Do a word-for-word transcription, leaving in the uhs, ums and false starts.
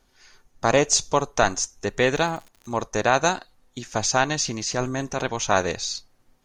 Parets portants de pedra morterada i façanes inicialment arrebossades.